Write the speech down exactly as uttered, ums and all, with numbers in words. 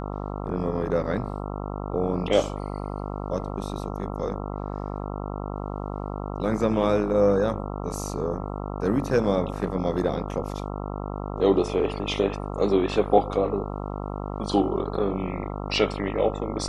Nehmen wir mal wieder rein. Und ja. warte, bis es auf jeden Fall langsam mal, äh, ja, dass äh, der Retail mal auf jeden Fall mal wieder anklopft. Ja, das wäre echt nicht schlecht. Also ich habe auch gerade so, ähm, beschäftige mich auch so ein bisschen